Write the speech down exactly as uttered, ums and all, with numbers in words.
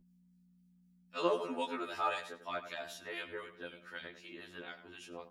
Hello and welcome to the How to Exit podcast. Today I'm here with Devin Craig. He is an acquisition